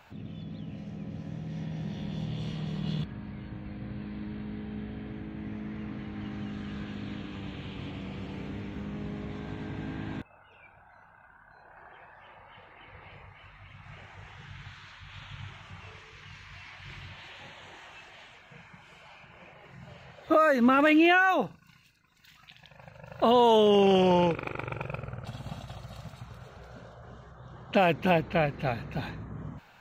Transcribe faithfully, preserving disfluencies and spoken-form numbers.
Ơi, mà mày nghèo. Ồ. Trời trời trời trời trời.